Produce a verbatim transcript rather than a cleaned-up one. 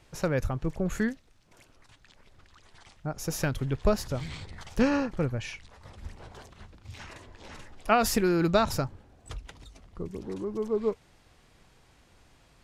ça va être un peu confus. Ah, ça c'est un truc de poste. Oh la vache. Ah, c'est le, le bar ça. Go, go, go, go, go, go, go.